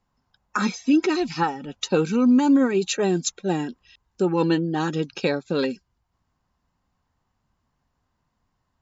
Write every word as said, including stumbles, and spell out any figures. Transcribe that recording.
I think I've had a total memory transplant. The woman nodded carefully.